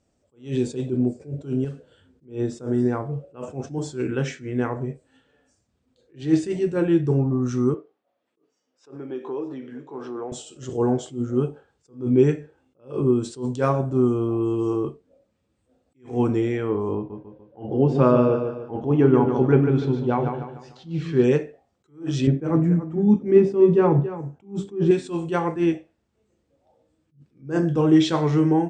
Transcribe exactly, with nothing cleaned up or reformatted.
Vous voyez, j'essaye de me contenir, mais ça m'énerve. Là, franchement, là, je suis énervé. J'ai essayé d'aller dans le jeu. Ça me met quoi au début, quand je, lance, je relance le jeu? Ça me met euh, sauvegarde euh, erronée. Euh, en gros, ça, en gros, il y a eu un problème de sauvegarde. Ce qui fait que j'ai perdu toutes mes sauvegardes. Tout ce que j'ai sauvegardé. Même dans les chargements,